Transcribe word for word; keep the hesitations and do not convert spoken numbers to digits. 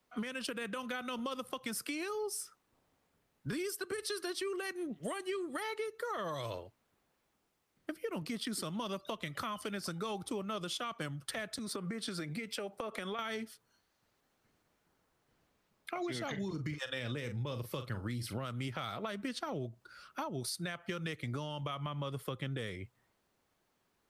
manager that don't got no motherfucking skills? These the bitches that you letting run you ragged, girl? If you don't get you some motherfucking confidence and go to another shop and tattoo some bitches and get your fucking life, I wish I would be in there and let motherfucking Reese run me high. Like, bitch, I will, I will snap your neck and go on by my motherfucking day.